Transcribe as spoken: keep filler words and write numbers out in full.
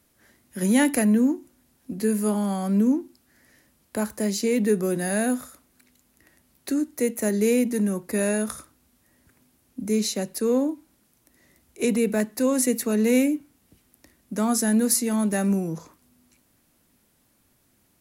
Rien qu'à nous, devant nous, partagé de bonheur, tout étalé de nos cœurs, des châteaux et des bateaux étoilés dans un océan d'amour.